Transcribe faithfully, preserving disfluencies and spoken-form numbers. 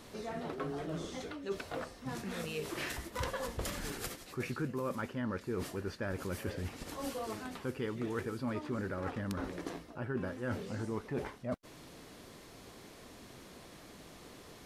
Nope. Of course, you could blow up my camera too with the static electricity. It's okay, it would be worth it. It was only a two hundred dollar camera. I heard that, yeah. I heard it looked good. Yep.